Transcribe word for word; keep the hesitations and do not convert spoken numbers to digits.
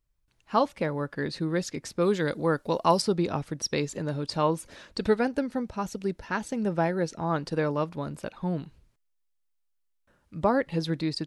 Healthcare workers who risk exposure at work will also be offered space in the hotels to prevent them from possibly passing the virus on to their loved ones at home. BART has reduced its